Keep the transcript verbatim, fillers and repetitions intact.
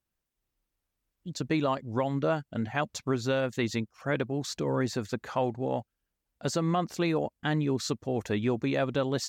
to be like Rhonda and help to preserve these incredible stories of the Cold War? As a monthly or annual supporter, you'll be able to listen